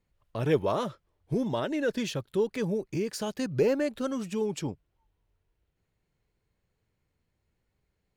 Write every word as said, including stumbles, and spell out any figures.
અરે વાહ! હું માની નથી શકતો કે હું એક સાથે બે મેઘધનુષ જોઉં છું.